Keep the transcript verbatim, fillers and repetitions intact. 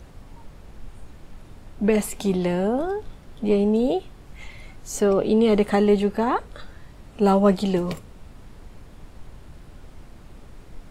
Best gila dia ini. So ini ada colour juga, lawa gila.